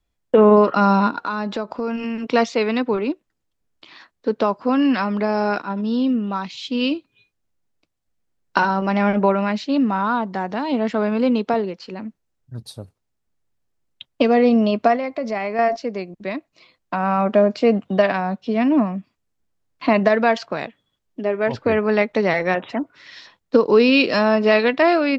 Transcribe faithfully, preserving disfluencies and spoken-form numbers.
তো আহ আহ, যখন ক্লাস সেভেনে পড়ি, তো তখন আমরা, আমি, মাসি, আহ মানে আমার বড় মাসি, মা আর দাদা এরা সবাই মিলে নেপাল গেছিলাম। আচ্ছা। এবার এই নেপালে একটা জায়গা আছে দেখবে, আহ ওটা হচ্ছে দা- আহ, কি জানো, হ্যাঁ, দরবার স্কোয়ার। দরবার ওকে। স্কোয়ার বলে একটা জায়গা আছে। তো ওই আহ, জায়গাটায় ওই